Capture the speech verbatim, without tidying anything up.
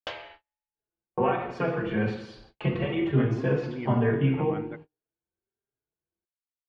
Black suffragists continue to insist on their equal